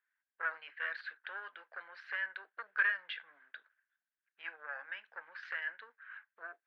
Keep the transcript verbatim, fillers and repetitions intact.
o universo todo como sendo o grande mundo, e o homem como sendo o